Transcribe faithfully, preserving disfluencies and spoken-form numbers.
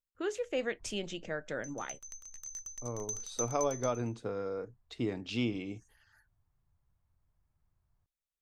Who's your favorite T N G character and why? Oh, so how I got into T N G